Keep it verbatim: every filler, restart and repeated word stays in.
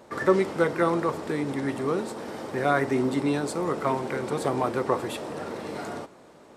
Academic background of the individuals, they are either engineers or accountants or some other profession.